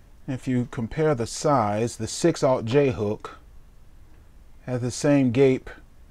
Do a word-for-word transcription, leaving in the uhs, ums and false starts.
If you compare the size, the six aught J hook has the same gape